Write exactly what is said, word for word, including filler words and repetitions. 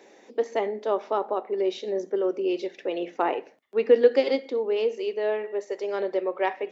percent of our population is below the age of twenty-five. We could look at it two ways. Either we're sitting on a demographic